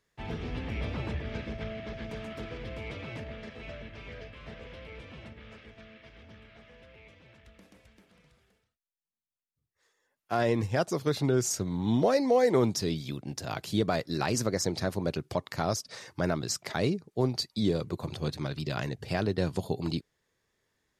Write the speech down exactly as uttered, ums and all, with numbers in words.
Ein herzerfrischendes Moin Moin und guten Tag hier bei Leise war gestern im Time for Metal Podcast. Mein Name ist Kai und ihr bekommt heute mal wieder eine Perle der Woche um die